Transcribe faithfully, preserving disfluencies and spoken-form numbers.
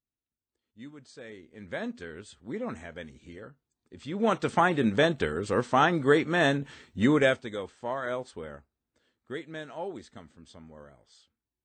You would say, inventors? We don't have any here. If you want to find inventors or find great men, you would have to go far elsewhere. Great men always come from somewhere else.